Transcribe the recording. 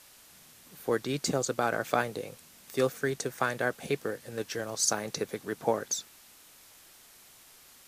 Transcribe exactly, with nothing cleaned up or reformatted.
For details about our finding, feel free to find our paper in the journal Scientific Reports.